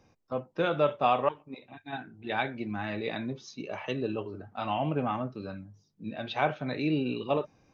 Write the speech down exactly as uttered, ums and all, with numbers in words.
طب تقدر تعرفني انا بيعجل معايا ليه؟ انا نفسي احل اللغز ده، انا عمري ما عملته زي الناس، انا مش عارف انا ايه الغلط